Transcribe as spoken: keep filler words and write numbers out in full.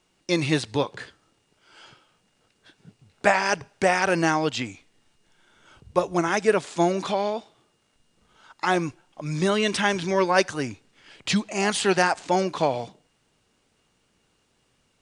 in his book. Bad, bad analogy. But when I get a phone call, I'm a million times more likely to answer that phone call